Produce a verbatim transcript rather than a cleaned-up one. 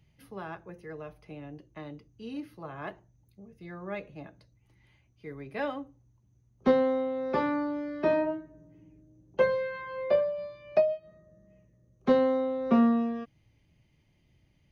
flat with your left hand and E flat with your right hand. Here we go.